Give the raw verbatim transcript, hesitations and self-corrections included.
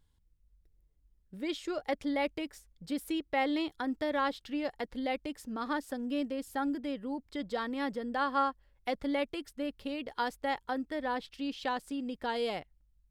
विश्व एथलेटिक्स, जिस्सी पैह्‌लें अंतर्राश्ट्रीय एथलेटिक्स महासंघें दे संघ दे रूप च जानेआ जंदा हा, एथलेटिक्स दे खेढ आस्तै अंतर्राश्ट्री शासी निकाय ऐ।